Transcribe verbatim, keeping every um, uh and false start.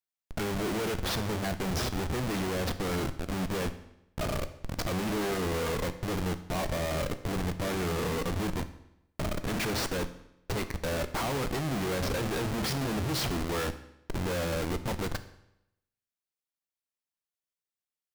I mean, what if something happens within the U S where we get uh, a leader or a political, uh, political party or a group of uh, interests that take uh, power in the U S, as, as we've seen in history, where the Republic